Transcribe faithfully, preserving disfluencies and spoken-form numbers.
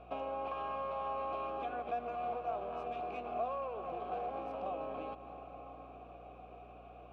Can remember what I was thinking. Oh, the life is calling me.